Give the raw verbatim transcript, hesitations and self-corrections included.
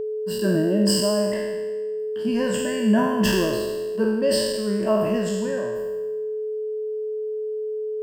This demands that he has made known to us the mystery of his will.